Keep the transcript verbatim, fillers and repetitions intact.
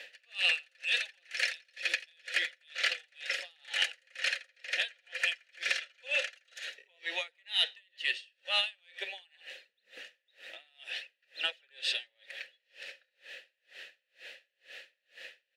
Probably working out, didn't you? Well, anyway, good morning. Uh, enough of this anyway.